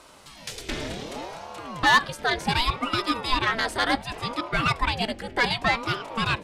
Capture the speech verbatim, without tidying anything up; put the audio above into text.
பாகிஸ்தான் சிறையில் உள்ள இந்திய ராணுவ சரப்ஜித் சிங் வழக்கறிஞருக்கு தாலிபான்கள் மிரட்டல்.